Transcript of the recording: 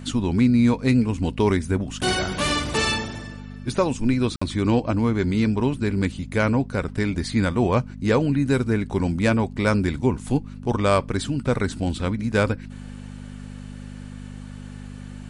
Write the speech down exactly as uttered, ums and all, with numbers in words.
su dominio en los motores de búsqueda. Estados Unidos sancionó a nueve miembros del mexicano Cartel de Sinaloa y a un líder del colombiano Clan del Golfo por la presunta responsabilidad